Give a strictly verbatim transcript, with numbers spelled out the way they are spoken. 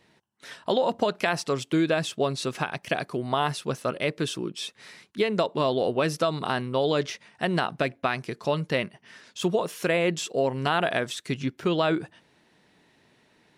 A lot of podcasters do this once they've hit a critical mass with their episodes. You end up with a lot of wisdom and knowledge in that big bank of content. So what threads or narratives could you pull out